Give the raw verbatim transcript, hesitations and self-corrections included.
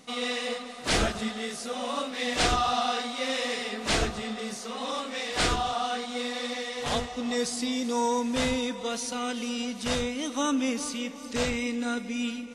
मजलिसों में आइए, मजलिसों में आइए, अपने सीनों में बसा लीजिए गम सित्ते नबी।